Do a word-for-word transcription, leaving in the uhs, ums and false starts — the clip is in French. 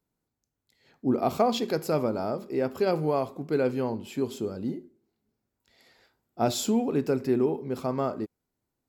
Ou l'achar shekatsav alav, et après avoir coupé la viande sur ce hali, asur les taltelo mechama les